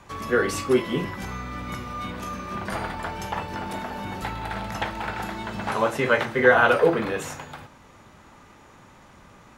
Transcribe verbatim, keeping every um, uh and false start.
very squeaky. Now let's see if I can figure out how to open this.